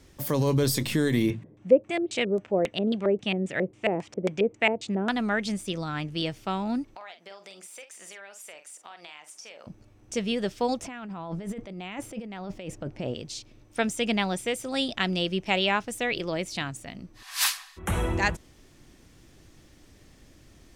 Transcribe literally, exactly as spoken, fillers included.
For a little bit of security. Victims should report any break-ins or theft to the dispatch non-emergency line via phone or at Building six oh six on N A S two. To view the full town hall, visit the N A S Sigonella Facebook page. From Sigonella, Sicily, I'm Navy Petty Officer Eloise Johnson. That's